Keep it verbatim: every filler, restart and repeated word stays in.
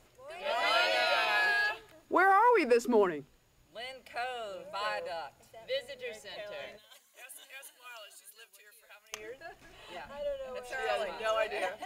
Where are we this morning? Lynn Cove Viaduct Visitor Center. Ask Marla, she's lived here for how many years? Yeah. I don't know. It's early. No idea.